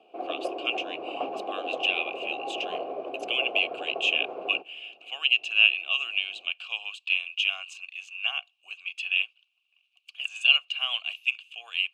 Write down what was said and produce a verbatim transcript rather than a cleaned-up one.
across the country as part of his job at Field and Stream. It's going to be a great chat, but before we get to that, in other news, my co-host Dan Johnson is not with me today, as he's out of town, I think, for a